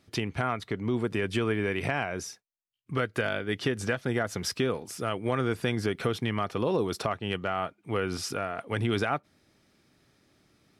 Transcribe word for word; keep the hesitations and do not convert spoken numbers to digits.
fifteen pounds could move with the agility that he has. But uh, the kid's definitely got some skills. Uh, one of the things that Coach Niumatalolo was talking about was uh, when he was out